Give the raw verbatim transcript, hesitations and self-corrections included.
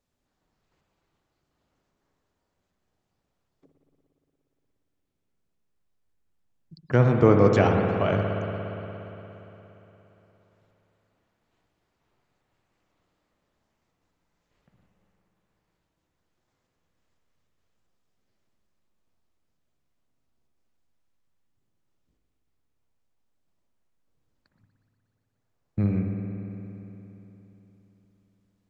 跟很多人都加很快。嗯，